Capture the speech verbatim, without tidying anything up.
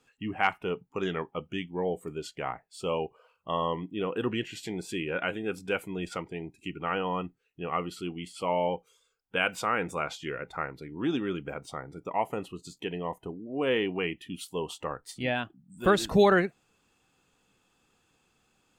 you have to put in a, a big role for this guy. So, um, you know, it'll be interesting to see. I think that's definitely something to keep an eye on. You know, obviously we saw bad signs last year at times, like really, really bad signs. Like the offense was just getting off to way, way too slow starts. Yeah. The, First quarter.